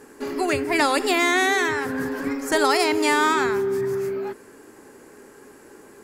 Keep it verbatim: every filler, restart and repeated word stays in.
Có quyền thay đổi nha. Xin lỗi em nha.